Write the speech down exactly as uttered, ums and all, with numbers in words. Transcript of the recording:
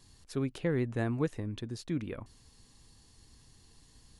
so he carried them with him to the studio.